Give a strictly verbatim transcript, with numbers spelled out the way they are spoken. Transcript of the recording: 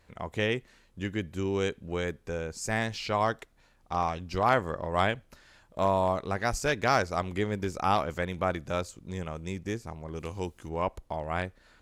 okay? You could do it with the Sandshark uh, driver, all right? Uh, like I said, guys, I'm giving this out. If anybody does, you know, need this, I'm a little hook you up, all right?